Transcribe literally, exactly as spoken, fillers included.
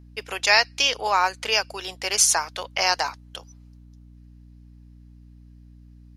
i progetti o altri a cui l'interessato è adatto.